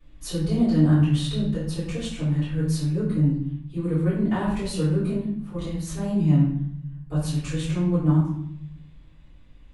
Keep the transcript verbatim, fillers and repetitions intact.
Sir Dinadan understood that Sir Tristram had heard Sir Lucan, he would have ridden after Sir Lucan for to have slain him, but Sir Tristram would not